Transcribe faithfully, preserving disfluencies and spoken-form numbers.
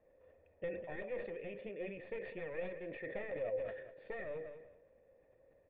In August of eighteen eighty-six, he arrived in Chicago. So,